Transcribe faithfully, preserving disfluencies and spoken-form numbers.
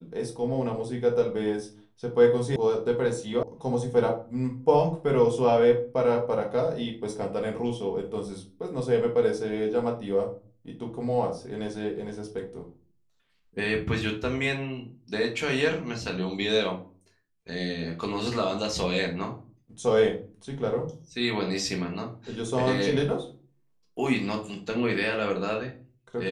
Es como una música tal vez se puede considerar depresiva, como si fuera un punk, pero suave para, para acá y pues cantan en ruso. Entonces, pues no sé, me parece llamativa. ¿Y tú cómo vas en ese, en ese aspecto? Eh, pues yo también, de hecho ayer me salió un video. Eh, ¿conoces la banda Zoé, no? Zoe, sí, claro. Sí, buenísima, ¿no? ¿Ellos son Eh, chilenos? uy, no, no tengo idea, la verdad, eh. Creo